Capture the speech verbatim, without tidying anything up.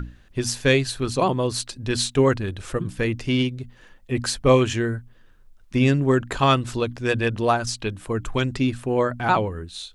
His face was almost distorted from fatigue, exposure, the inward conflict that had lasted for twenty-four hours.